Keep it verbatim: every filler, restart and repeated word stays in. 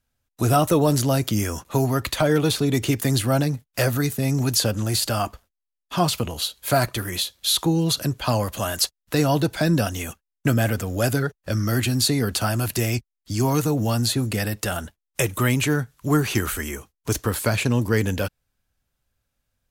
Without the ones like you, who work tirelessly to keep things running, everything would suddenly stop. Hospitals, factories, schools, and power plants, they all depend on you. No matter the weather, emergency, or time of day, you're the ones who get it done. At Grainger, we're here for you with professional-grade industrial